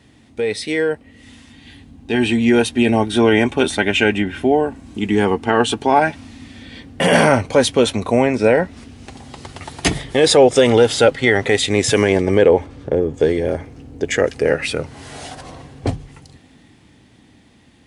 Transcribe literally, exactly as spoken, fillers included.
base here. There's your U S B and auxiliary inputs like I showed you before. You do have a power supply. Place to put some coins there. And this whole thing lifts up here in case you need somebody in the middle of the, uh, the truck there. So